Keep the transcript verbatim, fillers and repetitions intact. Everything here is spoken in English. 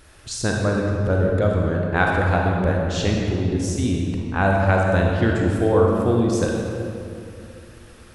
sent by the Confederate government after having been shamefully deceived, as has been heretofore fully said.